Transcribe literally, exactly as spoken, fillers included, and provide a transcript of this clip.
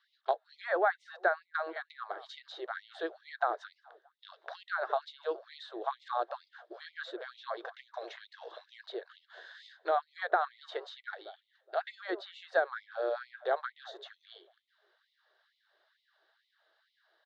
好，五月外资当当月要买一千七百亿，所以五月大涨。有波段的行情就五月十五号发动，五月二十六号一个低空缺头横连见。那五月大买一千七百亿，然后六月继续再买了两百六十九亿。